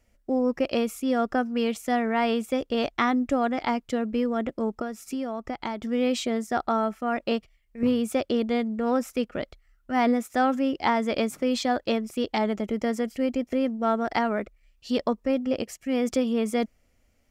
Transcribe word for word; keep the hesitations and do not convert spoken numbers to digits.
ug Asiok Mirza rise a Anton actor B one ug Siok admirations for a race in no secret while serving as a special M C at the two thousand twenty-three Mama Award. He openly expressed his